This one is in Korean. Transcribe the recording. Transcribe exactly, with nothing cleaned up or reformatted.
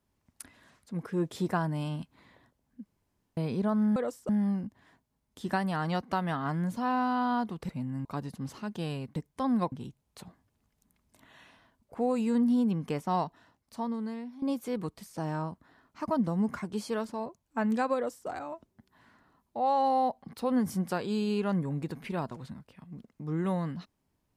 좀 그 기간에 네, 이런 음, 기간이 아니었다면 안 사도 되는까지 좀 사게 됐던 게 있죠. 고윤희님께서 전 오늘 해내지 못했어요. 학원 너무 가기 싫어서 안 가버렸어요. 어, 저는 진짜 이런 용기도 필요하다고 생각해요. 물론